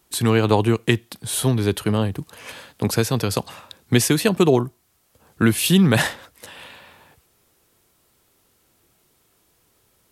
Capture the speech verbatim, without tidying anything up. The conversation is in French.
se nourrir d'ordures et sont des êtres humains et tout. Donc c'est assez intéressant. Mais c'est aussi un peu drôle. Le film...